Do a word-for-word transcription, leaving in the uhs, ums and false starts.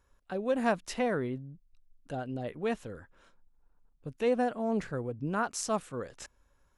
I would have tarried that night with her, but they that owned her would not suffer it.